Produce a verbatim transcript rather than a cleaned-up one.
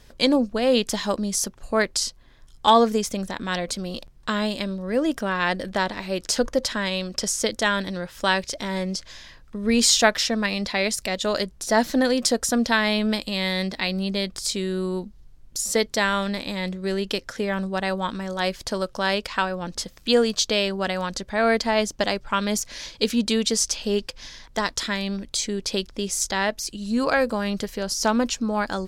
in a way to help me support all of these things that matter to me. I am really glad that I took the time to sit down and reflect and restructure my entire schedule. It definitely took some time, and I needed to sit down and really get clear on what I want my life to look like, how I want to feel each day, what I want to prioritize. But I promise, if you do just take that time to take these steps, you are going to feel so much more